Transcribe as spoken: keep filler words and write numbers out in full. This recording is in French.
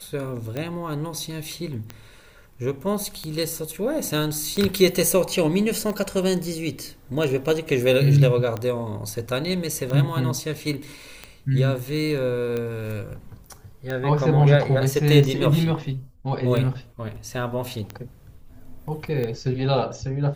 C'est un- vraiment un ancien film. Je pense qu'il est sorti. Ouais, c'est un film qui était sorti en mille neuf cent quatre-vingt-dix-huit. Moi, je vais pas dire que je vais, je l'ai Mhm. regardé en, en cette année, mais c'est vraiment un Mhm. ancien film. Il y Mhm. avait, euh, il y Ah avait ouais, c'est comment? bon, il y j'ai a- il y a- trouvé. C'était C'est Eddie c'est Eddie Murphy. Murphy. Oh, Eddie Ouais, Murphy. ouais, c'est un bon film. Ok, ok, celui-là, celui-là,